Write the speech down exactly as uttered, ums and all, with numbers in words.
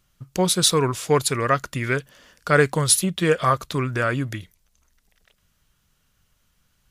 posesorul forțelor active care constituie actul de a iubi.